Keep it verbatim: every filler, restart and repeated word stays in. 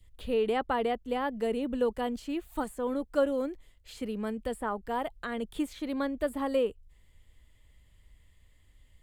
खेड्यापाड्यातल्या गरीब लोकांची फसवणूक करून श्रीमंत सावकार आणखीच श्रीमंत झाले.